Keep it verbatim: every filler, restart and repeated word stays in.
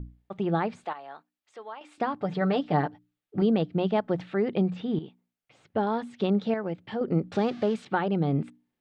healthy lifestyle, so why stop with your makeup? We make makeup with fruit and tea, spa skincare with potent plant-based vitamins,